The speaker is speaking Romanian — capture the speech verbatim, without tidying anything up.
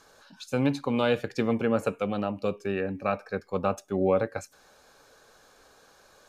Și țin minte cum noi efectiv în prima săptămână am tot intrat, cred că o dată pe oră, ca să